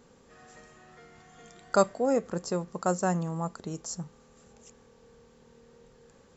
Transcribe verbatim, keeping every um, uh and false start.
какое противопоказание у мокрицы